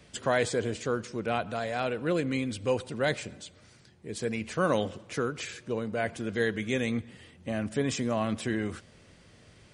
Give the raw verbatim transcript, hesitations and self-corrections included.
Christ said his church would not die out. It really means both directions. It's an eternal church going back to the very beginning and finishing on through